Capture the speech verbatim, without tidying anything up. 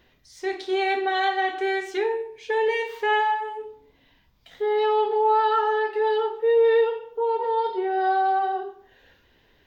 Ce qui est mal à tes yeux, je l'ai fait. Crée en moi un cœur pur, ô mon Dieu.